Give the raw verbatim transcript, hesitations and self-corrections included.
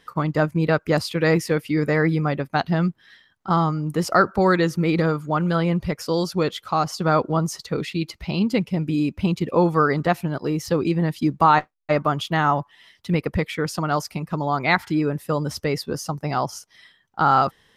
Coin Dev meetup yesterday. So if you were there, you might have met him. Um, this artboard is made of one million pixels, which cost about one Satoshi to paint and can be painted over indefinitely. So even if you buy a bunch now to make a picture, someone else can come along after you and fill in the space with something else. Uh,